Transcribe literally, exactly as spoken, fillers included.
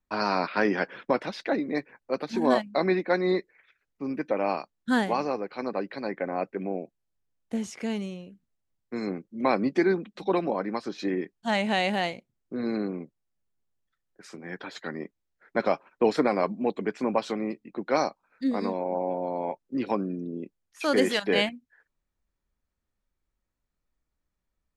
ああ、はいはい。まあ確かにね、私はい。もアメリカに住んでたら、はい。わざわざカナダ行かないかなっても確かに。う、うん。まあ似てるところもありますし、はいはいはい。うん。ですね、確かに。なんか、どうせならもっと別の場所に行くか、あうんうん。のー日本にそうで帰省して、すよね。